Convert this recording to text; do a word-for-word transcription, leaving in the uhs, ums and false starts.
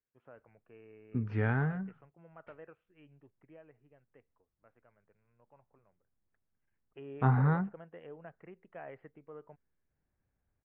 Tú sabes, como que, ¿sabes? Ya. Que son como mataderos industriales gigantescos, básicamente. No, no conozco el nombre. Eh, pero Ajá. básicamente es una crítica a ese tipo de